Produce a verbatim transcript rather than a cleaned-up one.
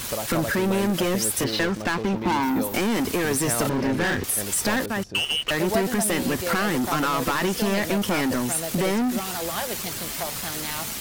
From premium gifts to show-stopping pools and irresistible desserts, start by thirty-three percent with Prime on all body care and candles. Then, drawn a lot of attention to Pearltown now.